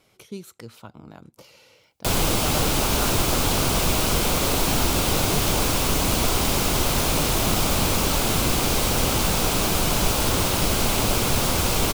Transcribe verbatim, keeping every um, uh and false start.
Kriegsgefangene. Das